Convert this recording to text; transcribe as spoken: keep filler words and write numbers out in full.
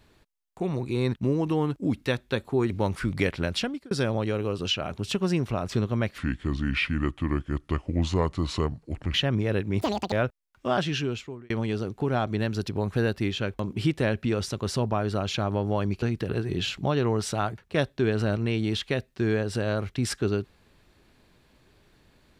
homogén módon úgy tettek, hogy bankfüggetlen. Semmi köze a magyar gazdasághoz, csak az inflációnak a megfékezésére törekedtek, hozzáteszem, ott meg semmi eredményt nem értek el. A másik súlyos probléma, hogy az a korábbi nemzeti bankvezetések a hitelpiacnak a szabályozásával valami a hitelezés. Magyarország kétezer-négy és kétezer-tíz között